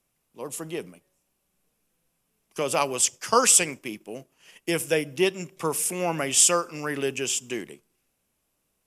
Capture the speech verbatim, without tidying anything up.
Lord, forgive me. Because I was cursing people if they didn't perform a certain religious duty.